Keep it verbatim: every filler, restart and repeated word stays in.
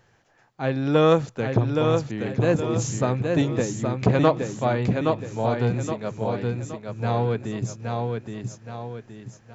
I love the kampung spirit. That is something that you cannot find in modern Singapore nowadays. Nowadays. Nowadays. Nowadays.